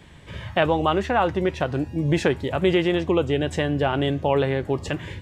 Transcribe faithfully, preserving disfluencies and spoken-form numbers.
এবং মানুষের আলটিমেট সাধন বিষয় কি, আপনি যে জিনিসগুলো জেনেছেন, জানেন, পড়ালেখা করছেন,